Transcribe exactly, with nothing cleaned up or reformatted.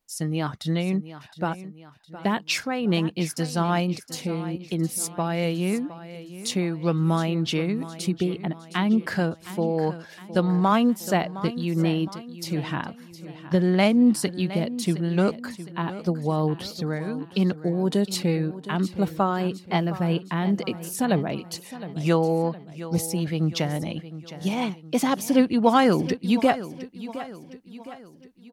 in the afternoon, but that training is designed to inspire you, to remind you, to be an anchor for the mindset that you need to have, the lens that you get to look at the world through in order to amplify, elevate, and accelerate your receiving journey. Yeah, it's absolutely wild. You get